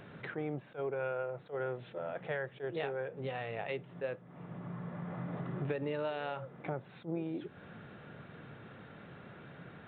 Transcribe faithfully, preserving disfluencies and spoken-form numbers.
cream soda sort of uh, character yeah. to it. Yeah, yeah, it's that vanilla, kind of sweet.